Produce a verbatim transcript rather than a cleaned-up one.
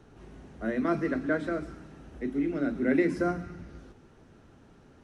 Además de las playas, el turismo de naturaleza